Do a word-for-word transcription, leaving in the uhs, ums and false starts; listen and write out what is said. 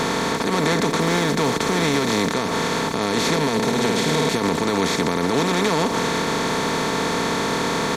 하지만 내일 또 금요일 또 토요일이 이어지니까 아, 이 시간만큼은 좀 즐겁게 한번 보내보시기 바랍니다. 오늘은요